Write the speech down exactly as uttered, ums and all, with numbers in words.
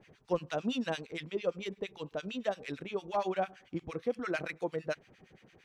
contaminan el medio ambiente, contaminan el río Guaura y, por ejemplo, las recomendaciones